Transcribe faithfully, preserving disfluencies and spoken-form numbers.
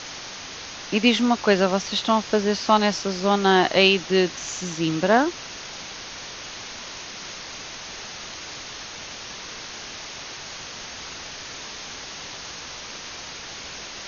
E diz-me uma coisa, vocês estão a fazer só nessa zona aí de, de Sesimbra?